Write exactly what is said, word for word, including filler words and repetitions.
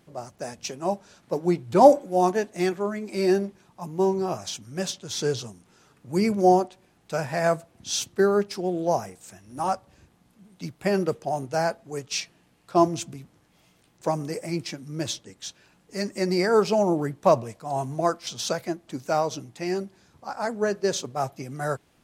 about that, you know. But we don't want it entering in among us, mysticism. We want to have spiritual life and not depend upon that which comes be, from the ancient mystics. In, in the Arizona Republic on March the second, two thousand ten, I, I read this about the American.